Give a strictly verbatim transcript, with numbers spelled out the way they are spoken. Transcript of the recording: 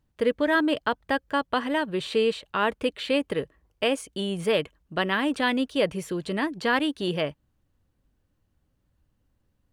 त्रिपुरा में अब तक का पहला विशेष आर्थिक क्षेत्र एस ई ज़ेड बनाए जाने की अधिसूचना जारी की है।